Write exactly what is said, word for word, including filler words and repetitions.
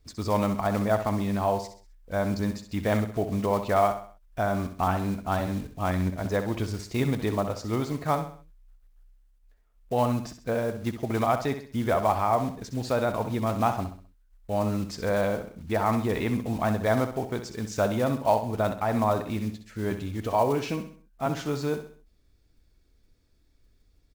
insbesondere in einem Mehrfamilienhaus, ähm, sind die Wärmepumpen dort ja ähm, ein, ein, ein, ein sehr gutes System, mit dem man das lösen kann. Und äh, die Problematik, die wir aber haben, es muss halt dann auch jemand machen. Und äh, wir haben hier eben, um eine Wärmepumpe zu installieren, brauchen wir dann einmal eben für die hydraulischen Anschlüsse